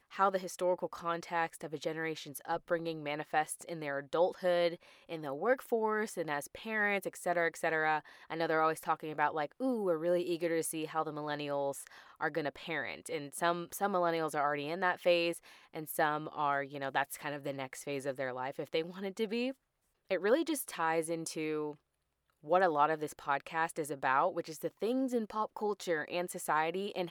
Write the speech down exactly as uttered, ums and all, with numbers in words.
how the historical context of a generation's upbringing manifests in their adulthood, in the workforce, and as parents, et cetera, et cetera. I know they're always talking about like, ooh, we're really eager to see how the millennials are going to parent. And some some millennials are already in that phase, and some are, you know, that's kind of the next phase of their life if they want it to be. It really just ties into what a lot of this podcast is about, which is the things in pop culture and society and